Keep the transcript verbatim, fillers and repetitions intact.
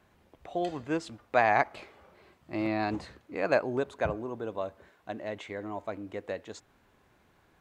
pull this back, and yeah, that lip's got a little bit of a, an edge here. I don't know if I can get that just